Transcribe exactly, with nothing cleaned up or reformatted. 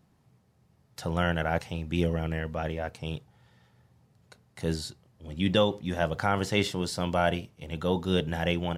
to learn that I can't be around everybody. I can't, because when you dope, you have a conversation with somebody and it go good. Now they want